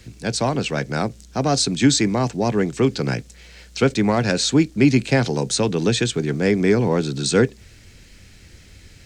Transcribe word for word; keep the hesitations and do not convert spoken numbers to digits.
That's on us right now. How about some juicy, mouth-watering fruit tonight? Thrifty Mart has sweet, meaty cantaloupe, so delicious with your main meal or as a dessert.